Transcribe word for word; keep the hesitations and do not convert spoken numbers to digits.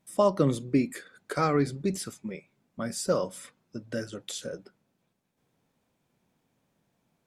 "Falcon's beak carries bits of me, myself," the desert said.